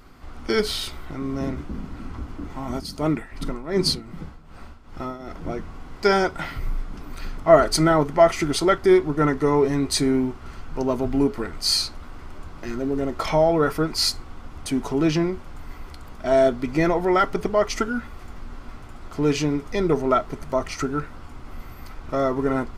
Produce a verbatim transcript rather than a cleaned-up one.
this, and then, oh, that's thunder. It's gonna rain soon. Uh, like that. Alright, so now with the box trigger selected, we're gonna go into the level blueprints. And then we're gonna call reference to collision, add begin overlap with the box trigger, collision end overlap with the box trigger. Uh, we're gonna